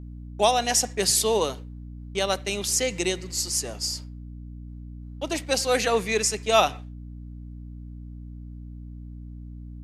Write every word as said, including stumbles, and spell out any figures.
cola nessa pessoa que ela tem o segredo do sucesso. Quantas pessoas já ouviram isso aqui, ó?